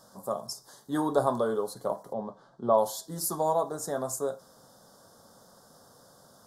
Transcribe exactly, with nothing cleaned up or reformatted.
konferens? Jo, det handlar ju då såklart om Lars Isovara, den senaste